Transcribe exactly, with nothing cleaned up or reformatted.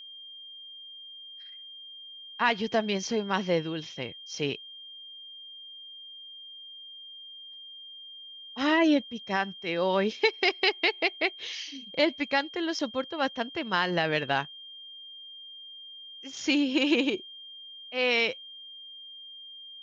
Ah, yo también soy más de dulce, sí. Ay, el picante hoy. El picante lo soporto bastante mal, la verdad. Sí. Eh,